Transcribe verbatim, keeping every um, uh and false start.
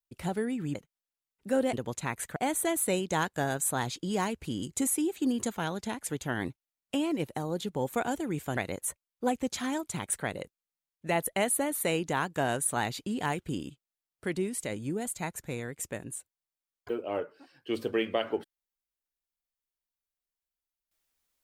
recovery rebate. Go to tax S S A dot gov slash E I P to see if you need to file a tax return and if eligible for other refund credits, like the child tax credit. That's S S A dot gov slash E I P. Produced at U S taxpayer expense. Or just to bring back up